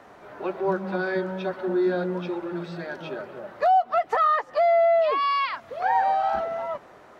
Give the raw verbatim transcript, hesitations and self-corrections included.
One more time, Chacarilla Children of Sanchez.